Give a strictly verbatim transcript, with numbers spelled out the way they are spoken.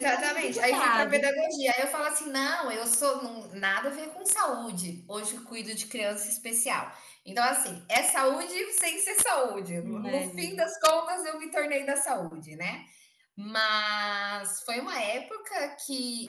Exatamente. Aí vem para Complicado. pedagogia. Aí eu falo assim: "Não, eu sou não nada a ver com saúde. Hoje eu cuido de criança especial". Então, assim, é saúde sem ser saúde. No no É. fim das contas, eu me tornei da saúde, né. Mas foi uma época que